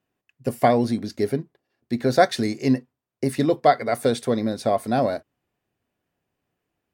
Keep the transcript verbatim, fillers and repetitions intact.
the fouls he was given. Because actually, in if you look back at that first twenty minutes, half an hour,